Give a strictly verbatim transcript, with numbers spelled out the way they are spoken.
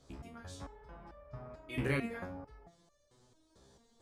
víctimas. En realidad,